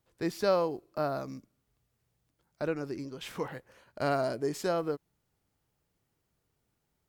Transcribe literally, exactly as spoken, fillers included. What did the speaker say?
They sell, um, I don't know the English for it. Uh, they sell the